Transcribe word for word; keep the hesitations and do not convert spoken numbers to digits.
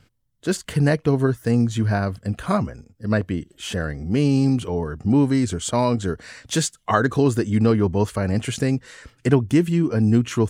just connect over things you have in common. It might be sharing memes or movies or songs or just articles that you know you'll both find interesting. It'll give you a neutral